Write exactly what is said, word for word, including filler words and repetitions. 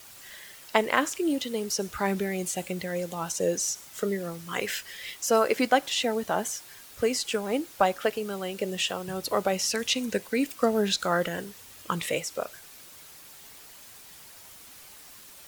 and asking you to name some primary and secondary losses from your own life. So if you'd like to share with us, please join by clicking the link in the show notes or by searching the Grief Growers Garden on Facebook.